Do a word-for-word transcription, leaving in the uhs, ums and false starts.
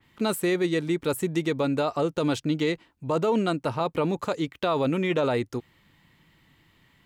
ನ ಸೇವೆಯಲ್ಲಿ ಪ್ರಸಿದ್ಧಿಗೆ ಬಂದ ಅಲ್ತಮಷ್ನಿಗೆ ಬದೌನ್ನಂತಹ ಪ್ರಮುಖ ಇಕ್ಟಾವನ್ನು ನೀಡಲಾಯಿತು.